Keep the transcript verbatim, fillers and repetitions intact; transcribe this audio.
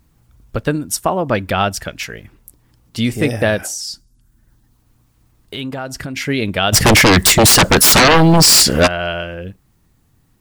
but then it's followed by God's Country. Do you think yeah. that's in God's Country and God's Country are two separate songs? Uh,